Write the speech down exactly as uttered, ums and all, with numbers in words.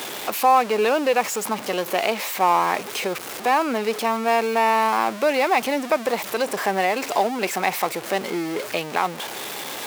Fagerlund, det är dags att snacka lite F A-cupen. Vi kan väl börja med, kan du inte bara berätta lite generellt om liksom F A-cupen i England?